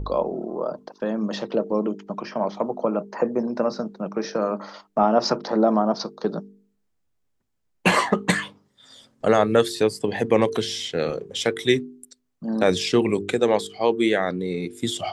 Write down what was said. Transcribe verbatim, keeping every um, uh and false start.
او انت فاهم مشاكلك برضه بتناقشها مع اصحابك، ولا بتحب ان انت مثلا تناقشها مع نفسك وتحلها مع نفسك كده؟ انا عن نفسي يا اسطى بحب اناقش آه، مشاكلي بتاعت امم. الشغل وكده مع صحابي، يعني في صحاب